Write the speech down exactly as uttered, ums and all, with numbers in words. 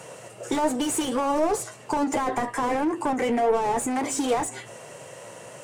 Los visigodos contraatacaron con renovadas energías,